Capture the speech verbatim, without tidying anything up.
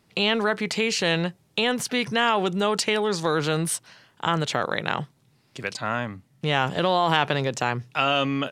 and Reputation and Speak Now with no Taylor's versions on the chart right now. Give it time. Yeah, it'll all happen in good time. Um,